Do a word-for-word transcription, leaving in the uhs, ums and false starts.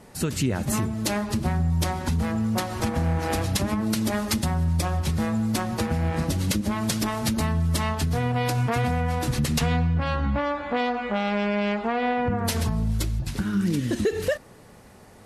asociații.